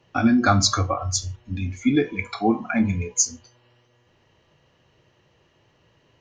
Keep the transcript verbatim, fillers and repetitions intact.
einen Ganzkörperanzug, in den viele Elektroden eingenäht sind.